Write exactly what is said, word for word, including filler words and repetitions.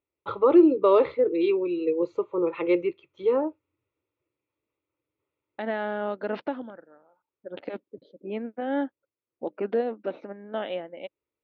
أخبار البواخر إيه وال والسفن والحاجات دي ركبتيها؟ أنا جرّبتها مرّة، ركبت السفينة وكده، بس من نوع يعني إيه